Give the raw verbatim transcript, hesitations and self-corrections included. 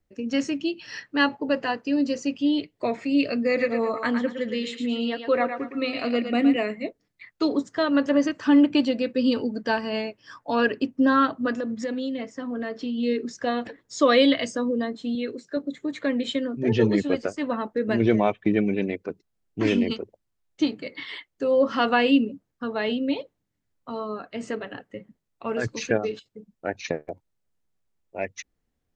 थी। जैसे कि मैं आपको बताती हूँ जैसे कि कॉफ़ी अगर अ, आंध्र प्रदेश में या कोरापुट में अगर बन रहा है, तो उसका मतलब ऐसे ठंड के जगह पे ही उगता है और इतना मतलब ज़मीन ऐसा होना चाहिए, उसका सॉइल ऐसा होना चाहिए, उसका कुछ-कुछ कंडीशन होता है, मुझे तो नहीं उस वज़ह पता। से वहाँ पे मुझे बनता है। माफ कीजिए, मुझे नहीं पता। मुझे नहीं पता। ठीक है, तो हवाई में हवाई में अ, ऐसा बनाते हैं और उसको फिर अच्छा। बेचते हैं। अच्छा। अच्छा।